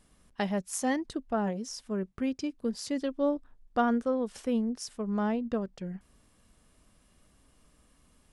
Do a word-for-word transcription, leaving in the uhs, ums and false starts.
I had sent to Paris for a pretty considerable bundle of things for my daughter.